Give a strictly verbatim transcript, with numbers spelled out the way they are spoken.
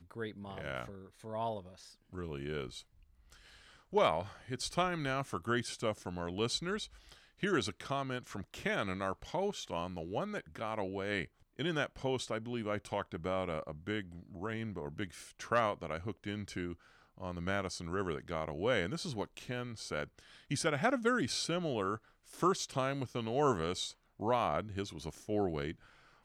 great model yeah. for, for all of us. Really is. Well, it's time now for great stuff from our listeners. Here is a comment from Ken in our post on The One That Got Away. And in that post, I believe I talked about a, a big rainbow or big f- trout that I hooked into on the Madison River that got away. And this is what Ken said. He said, I had a very similar first time with an Orvis rod, his was a four weight,